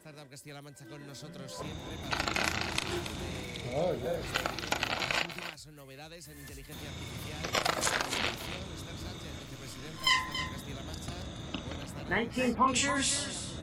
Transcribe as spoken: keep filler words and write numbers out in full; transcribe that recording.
Startup Castilla-La Mancha con nosotros siempre para oh, yeah. las últimas novedades en inteligencia artificial. Esther Sánchez, vicepresidenta de Startup Castilla-La Mancha. Buenas tardes. nineteen punctures.